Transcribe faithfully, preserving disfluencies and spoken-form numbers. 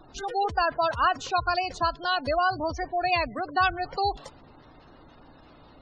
তারপর আজ সকালে ছাতনা দেওয়াল ধসে পড়ে এক বৃদ্ধার মৃত্যু।